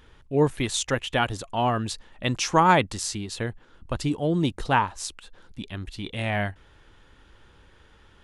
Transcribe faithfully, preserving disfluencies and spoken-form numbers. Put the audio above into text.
Orpheus stretched out his arms and tried to seize her, but he only clasped the empty air.